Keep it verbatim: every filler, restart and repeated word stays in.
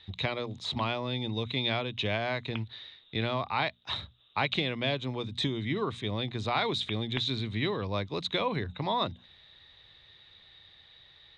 kind of smiling and looking out at Jack. And, you know, I I can't imagine what the two of you are feeling, because I was feeling just as a viewer, like, let's go here. Come on.